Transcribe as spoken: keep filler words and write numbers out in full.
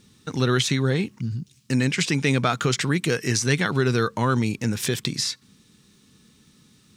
literacy rate. Mm-hmm. An interesting thing about Costa Rica is they got rid of their army in the fifties.